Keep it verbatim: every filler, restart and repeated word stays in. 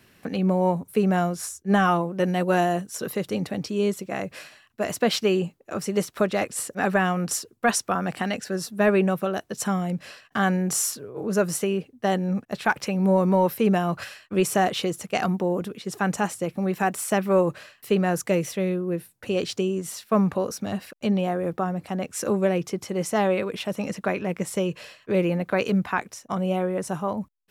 Definitely more females now than there were sort of fifteen, twenty years ago. But especially, obviously, this project around breast biomechanics was very novel at the time and was obviously then attracting more and more female researchers to get on board, which is fantastic. And we've had several females go through with PhDs from Portsmouth in the area of biomechanics, all related to this area, which I think is a great legacy, really, and a great impact on the area as a whole.